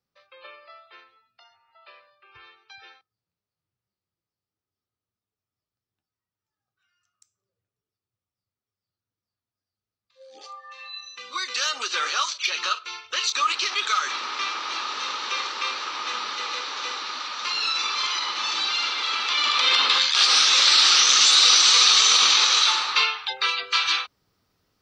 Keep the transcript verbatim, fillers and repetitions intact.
With our health checkup, let's go to kindergarten.